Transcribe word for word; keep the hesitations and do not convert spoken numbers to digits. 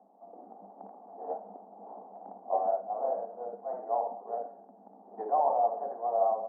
All right, now let's uh, take it off the record. You know what I'll tell you what I'll